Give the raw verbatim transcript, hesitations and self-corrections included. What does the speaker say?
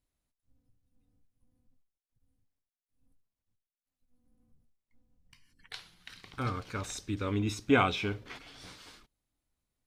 Ah, caspita, mi dispiace.